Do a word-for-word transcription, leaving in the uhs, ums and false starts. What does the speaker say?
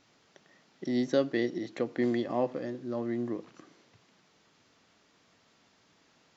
Elizabeth IS dropping Me off At Lornie Road